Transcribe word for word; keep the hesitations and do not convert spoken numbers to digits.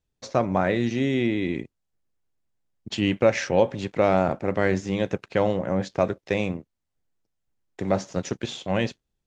gosta mais de, de ir pra shopping, de ir pra, pra barzinho, até porque é um, é um estado que tem, tem bastante opções